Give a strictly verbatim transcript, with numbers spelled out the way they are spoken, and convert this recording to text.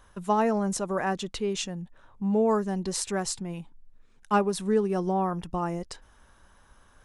The violence of her agitation more than distressed me. I was really alarmed by it.